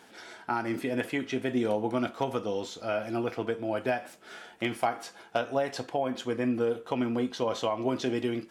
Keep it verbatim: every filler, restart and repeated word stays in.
And in, in a future video we're going to cover those uh, in a little bit more depth. In fact, at later points within the coming weeks or so, I'm going to be doing